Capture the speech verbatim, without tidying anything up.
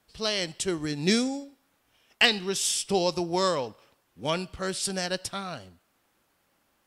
planned to renew and restore the world, one person at a time.